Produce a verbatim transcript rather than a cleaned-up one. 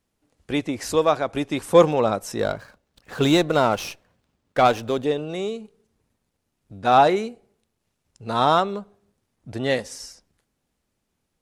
pri tých slovách a pri tých formuláciách. Chlieb náš každodenný daj nám dnes.